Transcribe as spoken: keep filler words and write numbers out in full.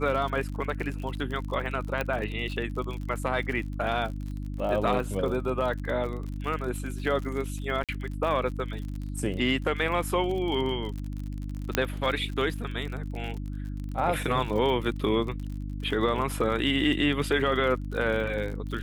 zerar, mas quando aqueles monstros vinham correndo atrás da gente, aí todo mundo começava a gritar, tá tentava se esconder dentro da casa. Mano, esses jogos assim eu acho muito da hora também. Sim. E também lançou o, o The Forest dois também, né? Com ah, um final novo e tudo. Chegou a lançar. E, e você joga é, outros